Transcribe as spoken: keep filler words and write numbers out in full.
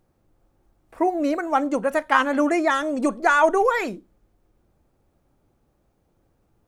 พรุ่งนี้มันวันหยุดราชการนะรู้ได้ยังหยุดยาวด้วย